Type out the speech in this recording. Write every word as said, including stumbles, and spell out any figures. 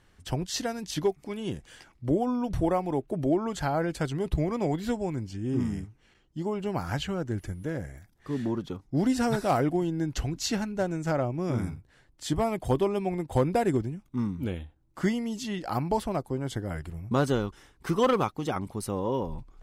정치라는 직업군이 뭘로 보람을 얻고 뭘로 자아를 찾으며 돈은 어디서 버는지 음. 이걸 좀 아셔야 될 텐데. 그거 모르죠. 우리 사회가 알고 있는 정치한다는 사람은 음. 집안을 거덜러 먹는 건달이거든요. 음. 네. 그 이미지 안 벗어났거든요. 제가 알기로는. 맞아요. 그거를 바꾸지 않고서